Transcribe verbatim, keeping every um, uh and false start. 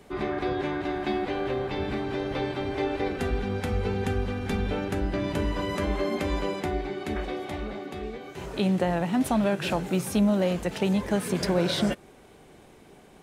In the hands-on workshop, we simulate a clinical situation.